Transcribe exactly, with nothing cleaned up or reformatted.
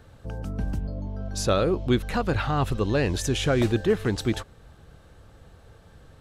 So we've covered half of the lens to show you the difference between